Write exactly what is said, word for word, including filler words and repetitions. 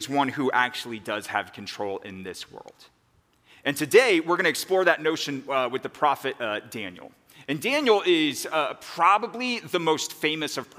one who actually does have control in this world. And today, we're going to explore that notion uh, with the prophet uh, Daniel. And Daniel is uh, probably the most famous of